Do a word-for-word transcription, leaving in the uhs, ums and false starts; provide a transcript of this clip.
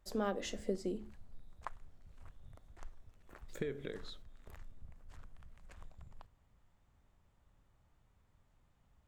das Magische für sie. Fehlplex.